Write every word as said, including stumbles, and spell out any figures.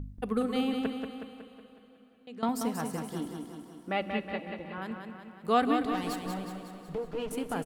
प्रभु ने गांव से हासिल की मैट्रिक का इम्तिहान गवर्नमेंट हाई स्कूल से पास